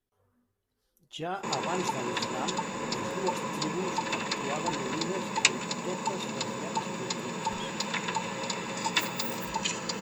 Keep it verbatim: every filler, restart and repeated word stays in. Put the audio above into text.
Ja abans de l'islam, les dues tribus actuaven unides en totes les guerres conflictes.